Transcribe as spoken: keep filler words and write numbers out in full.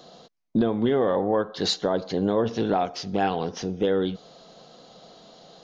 Nomura worked to strike an orthodox balance of varied